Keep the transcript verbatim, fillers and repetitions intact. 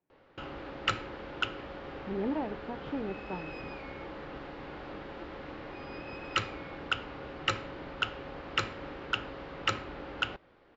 Мне нравится общение с вами.